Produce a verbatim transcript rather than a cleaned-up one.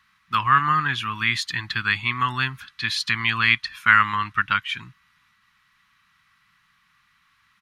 The hormone is released into the hemolymph to stimulate pheromone production.